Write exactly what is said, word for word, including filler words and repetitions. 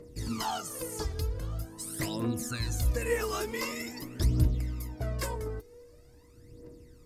Нас солнце стрелами.